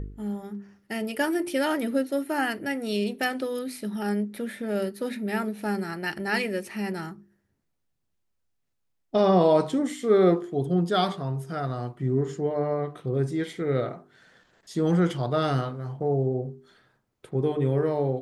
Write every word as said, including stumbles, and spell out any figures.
嗯，哎，你刚才提到你会做饭，那你一般都喜欢就是做什么样的饭呢？哪哪里的菜呢？哦，就是普通家常菜了，比如说可乐鸡翅、西红柿炒蛋，然后土豆牛肉。